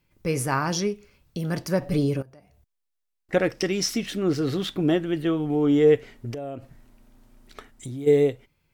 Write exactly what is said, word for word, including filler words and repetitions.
pejzaži i mrtve prirode. Karakteristično za Zuzku Medvedovu je da je